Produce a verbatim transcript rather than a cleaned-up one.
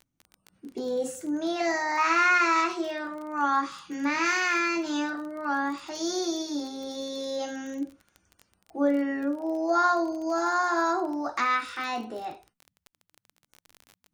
Bismillahirrahmanirrahim. Qul huwallahu ahad.